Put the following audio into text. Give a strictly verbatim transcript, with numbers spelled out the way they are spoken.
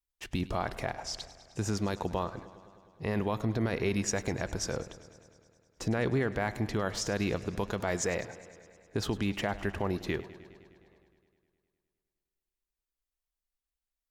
B podcast. This is Michael Bond, and welcome to my eighty-second episode. Tonight we are back into our study of the book of Isaiah. This will be chapter twenty-two.